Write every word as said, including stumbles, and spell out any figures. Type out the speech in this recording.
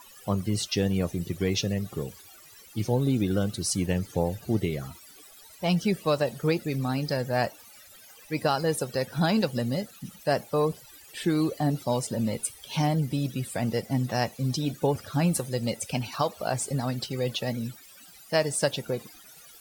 on this journey of integration and growth, if only we learn to see them for who they are. Thank you for that great reminder that regardless of the kind of limit, that both true and false limits can be befriended, and that indeed both kinds of limits can help us in our interior journey. That is such a great